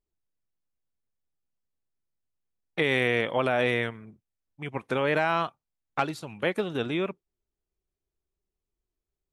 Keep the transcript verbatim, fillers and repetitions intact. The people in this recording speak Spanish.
Eh, hola, em, mi portero era Alison Becker de Liverpool.